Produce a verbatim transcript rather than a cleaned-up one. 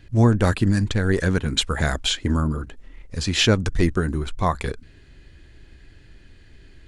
"More documentary evidence, perhaps," he murmured, as he shoved the paper into his pocket.